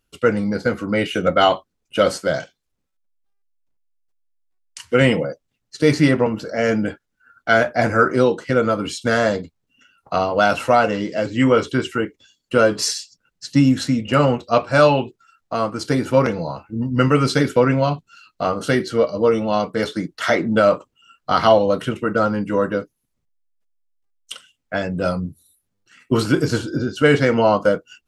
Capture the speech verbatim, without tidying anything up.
spreading misinformation about just that. But anyway, Stacey Abrams and uh, and her ilk hit another snag uh, last Friday as U S District Judge Steve C. Jones upheld uh, the state's voting law. Remember the state's voting law? Uh, the state's voting law basically tightened up uh, how elections were done in Georgia, and um, it was it's, it's the very same law that